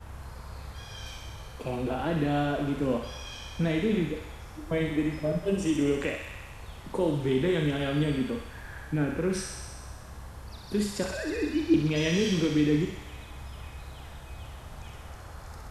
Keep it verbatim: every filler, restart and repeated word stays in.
kok nggak ada gitu loh. Nah itu juga main jadi konten sih dulu, kayak kok beda ya mie ayamnya gitu. Nah terus terus mie ayamnya juga beda gitu.